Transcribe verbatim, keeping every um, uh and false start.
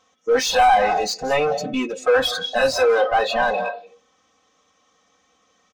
Versailles is claimed to be the first Azerbaijani